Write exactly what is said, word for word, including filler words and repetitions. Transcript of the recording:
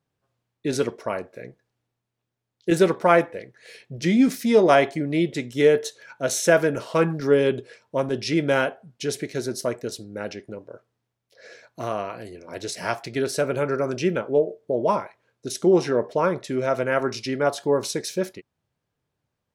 Is it a pride thing? Is it a pride thing? Do you feel like you need to get a seven hundred on the GMAT just because it's like this magic number? Uh, you know, I just have to get a seven hundred on the GMAT. Well, well, why? The schools you're applying to have an average GMAT score of six fifty.